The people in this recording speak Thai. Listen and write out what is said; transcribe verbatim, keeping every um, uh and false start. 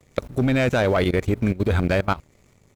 กูไม่แน่ใจว่าอีกอาทิตย์หนึ่งกูจะทำได้ป่ะ